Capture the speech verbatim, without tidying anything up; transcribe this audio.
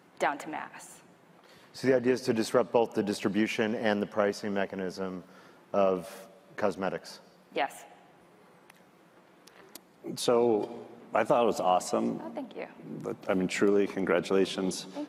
down to mass. So the idea is to disrupt both the distribution and the pricing mechanism of cosmetics. Yes. So I thought it was awesome. Oh, thank you. I mean, truly, congratulations. Thank you.